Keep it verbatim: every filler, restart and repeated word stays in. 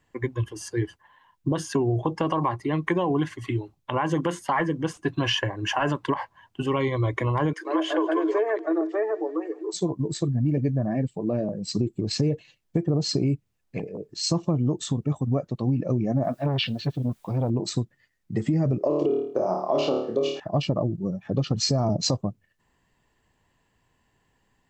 جدا في الصيف. بس وخد تلات أربع أيام كده ولف فيهم. أنا عايزك بس عايزك بس تتمشى، يعني مش عايزك تروح تزور أي أماكن، أنا عايزك انا تتمشى انا أنا وتقول لي. فاهم انا فاهم والله. الاقصر الاقصر جميله جدا، عارف والله يا صديقي، بس هي فكره بس ايه، آه، السفر الاقصر بياخد وقت طويل قوي. انا انا عشان اسافر من القاهره الاقصر ده فيها بالقطر بتاع عشر حداشر عشر او حداشر ساعه سفر.